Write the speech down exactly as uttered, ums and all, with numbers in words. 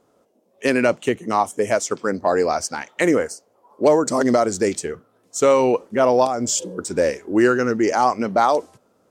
ended up kicking off the Hester Prynne party last night. Anyways, what we're talking about is day two. So got a lot in store today. We are going to be out and about